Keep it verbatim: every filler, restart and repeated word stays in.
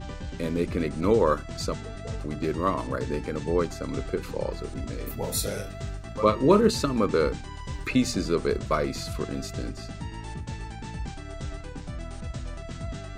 and they can ignore something we did wrong, right? They can avoid some of the pitfalls that we made. Well said. But what are some of the pieces of advice, for instance,